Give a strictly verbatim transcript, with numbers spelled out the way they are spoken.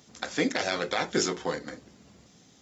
I think I have a doctor's appointment.